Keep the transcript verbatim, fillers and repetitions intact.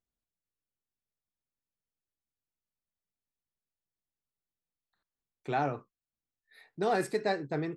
Claro. No, es que ta- también